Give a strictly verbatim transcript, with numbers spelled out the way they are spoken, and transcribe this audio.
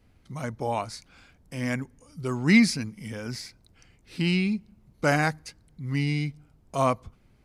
my boss. And the reason is he backed me up